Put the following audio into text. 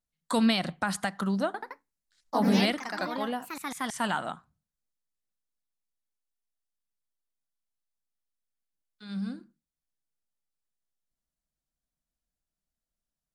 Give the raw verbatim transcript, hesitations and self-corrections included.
¿Comer pasta cruda o beber Coca-Cola sal- sal- salada? Ujú.